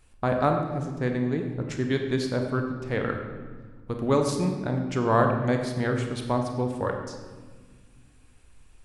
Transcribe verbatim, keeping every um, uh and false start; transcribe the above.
I unhesitatingly attribute this effort to Taylor, but Wilson and Gerard make smears responsible for it.